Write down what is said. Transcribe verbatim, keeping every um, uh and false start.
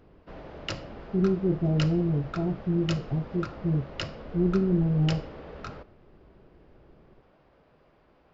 It is a dynamic, fast-moving, active print, moving in and out